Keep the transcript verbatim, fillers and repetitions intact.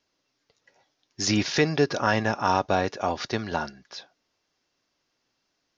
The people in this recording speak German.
Sie findet eine Arbeit auf dem Land.